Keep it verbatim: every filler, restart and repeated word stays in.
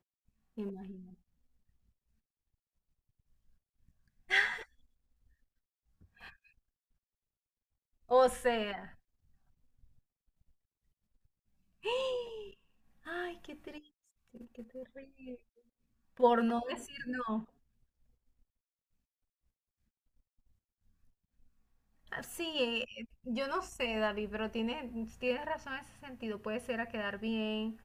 Imagínate. O sea, ay, qué triste, qué terrible. Por no decir no. Ah, sí, eh, yo no sé, David, pero tiene, tienes razón en ese sentido. Puede ser a quedar bien,